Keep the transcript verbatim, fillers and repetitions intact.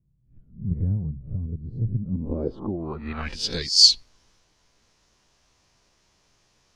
McGowan founded the second umpire school in the United States.